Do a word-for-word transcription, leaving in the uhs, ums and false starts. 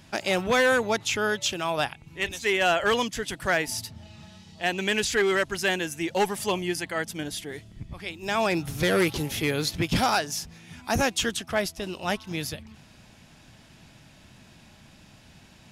And where, what church, and all that? It's the uh, Earlham Church of Christ, and the ministry we represent is the Overflow Music Arts Ministry. Okay, now I'm very confused because I thought Church of Christ didn't like music.